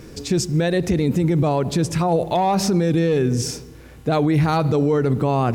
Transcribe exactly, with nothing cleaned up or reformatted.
just meditating, thinking about just how awesome it is that we have the Word of God.